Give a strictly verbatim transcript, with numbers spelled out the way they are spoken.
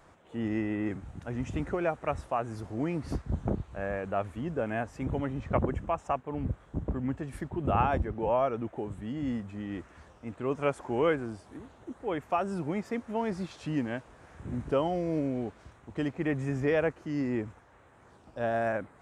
que a gente tem que olhar para as fases ruins é, da vida, né? Assim como a gente acabou de passar por, um, por muita dificuldade agora, do Covid, entre outras coisas. E, pô, e fases ruins sempre vão existir, né? Então, o que ele queria dizer era que é,